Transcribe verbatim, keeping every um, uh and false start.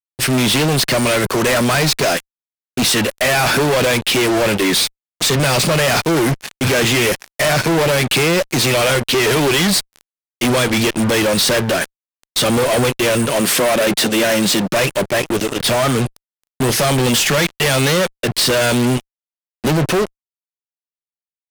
from New Zealand's coming over called Our Maize Guy. He said, Our Who, I don't care what it is. I said, no, it's not Our Who. He goes, yeah, Our Who, I don't care, is in I don't care who it is. He won't be getting beat on Saturday. So I went down on Friday to the A N Z Bank, I banked with at the time, and Northumberland Street down there at um, Liverpool.